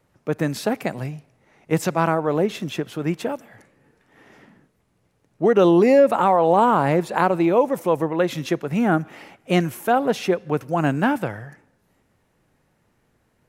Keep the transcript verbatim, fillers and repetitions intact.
But then secondly, it's about our relationships with each other. We're to live our lives out of the overflow of a relationship with Him in fellowship with one another